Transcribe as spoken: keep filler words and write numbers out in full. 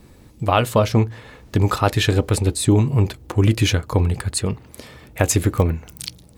Wahlforschung, demokratische Repräsentation und politischer Kommunikation. Herzlich willkommen.